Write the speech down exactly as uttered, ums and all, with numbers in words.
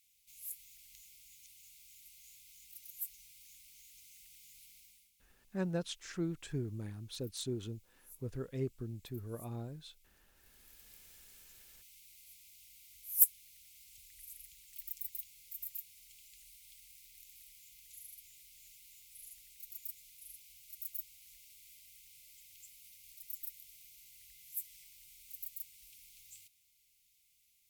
"And that's true too, ma'am," said Susan, with her apron to her eyes.